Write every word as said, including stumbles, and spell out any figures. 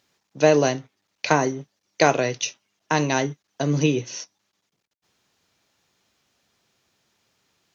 felen, cau, garej, angau, ymhlith.